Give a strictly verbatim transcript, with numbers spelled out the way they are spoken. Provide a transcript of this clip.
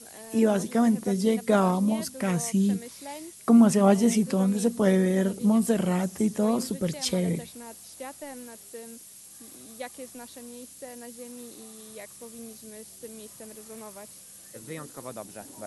y básicamente llegábamos casi como a ese vallecito donde se puede ver Monserrate y todo, súper chévere. Jakie jest nasze miejsce na ziemi i jak powinniśmy z tym miejscem rezonować. Wyjątkowo dobrze.